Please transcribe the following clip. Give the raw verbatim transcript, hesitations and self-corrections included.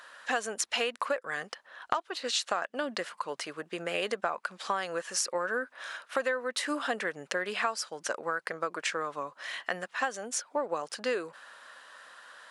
Peasants paid quit rent. Alpatich thought no difficulty would be made about complying with this order, for there were two hundred thirty households at work in Bogucharovo, and the peasants were well-to-do.